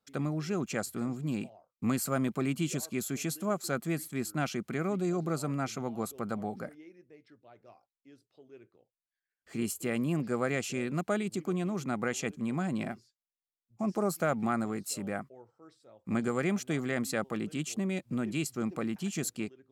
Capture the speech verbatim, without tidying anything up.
что мы уже участвуем в ней. Мы с вами политические существа в соответствии с нашей природой и образом нашего Господа Бога. Христианин, говорящий «на политику не нужно обращать внимания», он просто обманывает себя. Мы говорим, что являемся аполитичными, но действуем политически,